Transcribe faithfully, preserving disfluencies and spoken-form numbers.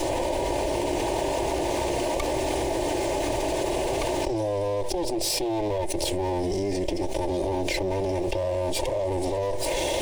No, it doesn't seem like it's really easy to get that E H remaining dials out of there.